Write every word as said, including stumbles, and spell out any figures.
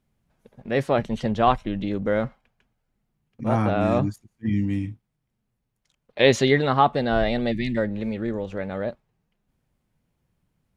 They fucking Kenjaku'd you, bro. What nah, the man, hell? It's the same me. Hey, so you're gonna hop in uh, Anime Vanguard and give me rerolls right now, right?